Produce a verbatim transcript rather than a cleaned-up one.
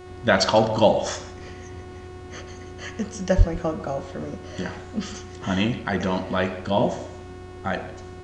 That's called golf. It's definitely called golf for me. Yeah. Honey, I don't like golf. I